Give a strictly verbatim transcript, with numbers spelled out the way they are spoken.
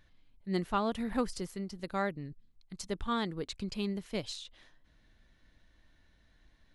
and then followed her hostess into the garden and to the pond which contained the fish.